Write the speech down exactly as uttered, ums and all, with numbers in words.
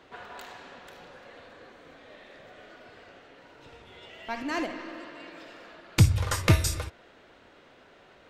Погнали!